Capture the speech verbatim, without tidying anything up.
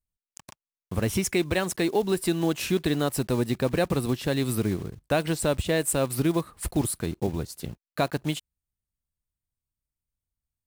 В российской Брянской области ночью тринадцатого декабря прозвучали взрывы. Также сообщается о взрывах в Курской области. Как отмечается,